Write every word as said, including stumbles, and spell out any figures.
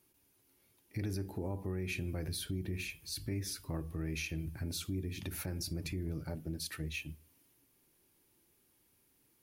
It is a cooperation by the Swedish Space Corporation and Swedish Defence Materiel Administration.